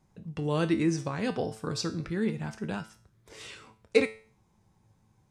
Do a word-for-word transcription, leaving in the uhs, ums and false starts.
blood is viable for a certain period after death. It